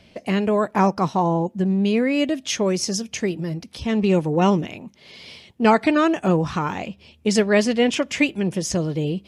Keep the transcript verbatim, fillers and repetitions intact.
and or alcohol, the myriad of choices of treatment can be overwhelming. Narconon Ojai is a residential treatment facility